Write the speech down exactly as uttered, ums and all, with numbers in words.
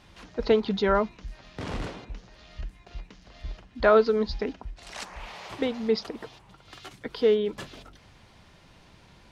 Thank you, Jiro. That was a mistake. Big mistake. Okay.